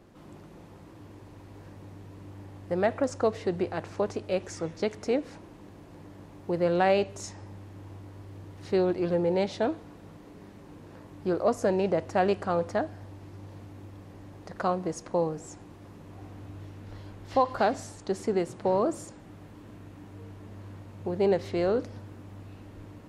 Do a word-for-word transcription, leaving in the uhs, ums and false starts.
The microscope should be at forty x objective with a light field illumination. You'll also need a tally counter to count the spores. Focus to see the spores within a field.